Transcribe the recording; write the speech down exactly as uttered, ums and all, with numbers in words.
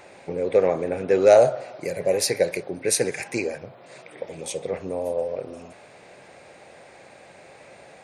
comunidad autónoma menos endeudada, y ahora parece que al que cumple se le castiga, ¿no? Nosotros no... no